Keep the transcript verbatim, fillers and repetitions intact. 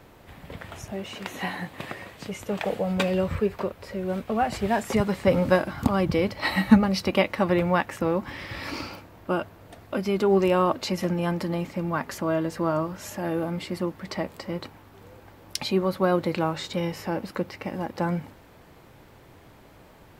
So she's uh, she's still got one wheel off. We've got to, um, oh actually that's the other thing that I did. I managed to get covered in wax oil, but I did all the arches and the underneath in wax oil as well, so um, she's all protected. She was welded last year, so it was good to get that done.